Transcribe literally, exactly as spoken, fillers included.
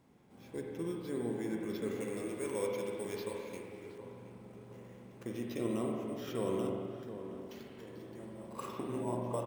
Foi tudo desenvolvido pelo senhor Fernando Velotti do começo ao fim. Acredite ou não, funciona como uma